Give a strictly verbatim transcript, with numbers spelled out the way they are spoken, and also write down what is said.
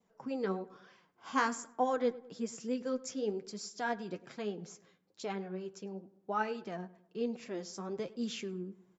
Aquino has ordered his legal team to study the claims, generating wider interest on the issue.